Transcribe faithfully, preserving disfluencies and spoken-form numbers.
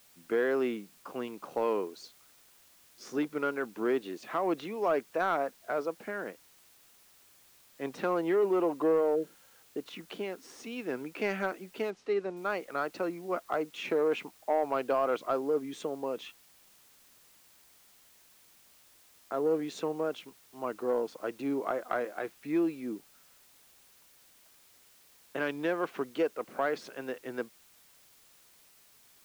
barely clean clothes, sleeping under bridges. How would you like that as a parent? And telling your little girl that you can't see them, you can't have, you can't stay the night. And I tell you what, I cherish all my daughters. I love you so much. I love you so much, my girls. I do. I, I, I feel you. And I never forget the price and the and the